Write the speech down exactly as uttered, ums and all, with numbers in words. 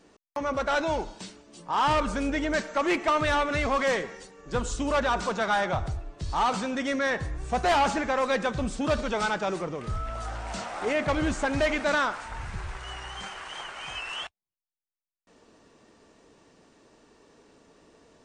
मैं बता दूं, आप जिंदगी में कभी कामयाब नहीं होगे जब सूरज आपको जगाएगा। आप जिंदगी में फतेह हासिल करोगे जब तुम सूरज को जगाना चालू कर दोगे। ये कभी भी संडे की तरह